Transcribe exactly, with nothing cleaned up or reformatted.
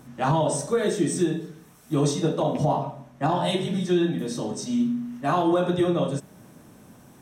然后 Scratch 是游戏的动画，然后 A P P 就是你的手机，然后 Webduino 就是。